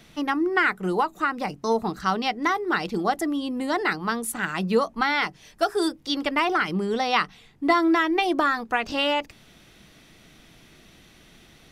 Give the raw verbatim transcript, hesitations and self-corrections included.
น้ำหนักหรือว่าความใหญ่โตของเขาเนี่ยนั่นหมายถึงว่าจะมีเนื้อหนังมังสาเยอะมากก็คือกินกันได้หลายมื้อเลยอ่ะดังนั้นในบางประเทศ